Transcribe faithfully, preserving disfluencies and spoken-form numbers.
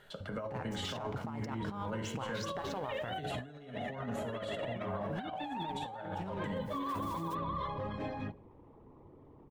So developing strong communities and relationships. Special offer. It's really important for us to own our own health so that it's healthy.